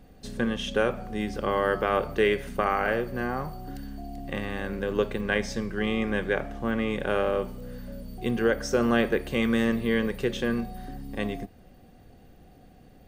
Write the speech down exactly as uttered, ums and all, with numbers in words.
Finished up. These are about day five now, and they're looking nice and green. They've got plenty of indirect sunlight that came in here in the kitchen, and you can